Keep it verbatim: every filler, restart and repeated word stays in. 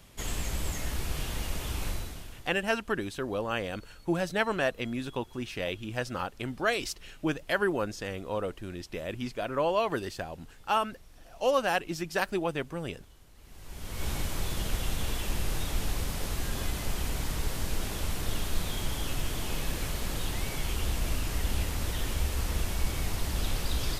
And it has a producer, will.i.am, who has never met a musical cliche he has not embraced. With everyone saying auto-tune is dead, he's got it all over this album. Um, all of that is exactly why they're brilliant.